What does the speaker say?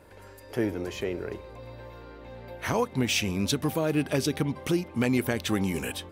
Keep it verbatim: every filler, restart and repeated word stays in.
to the machinery. Howick machines are provided as a complete manufacturing unit,